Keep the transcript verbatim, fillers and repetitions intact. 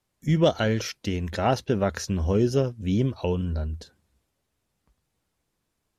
Überall stehen grasbewachsene Häuser wie im Auenland.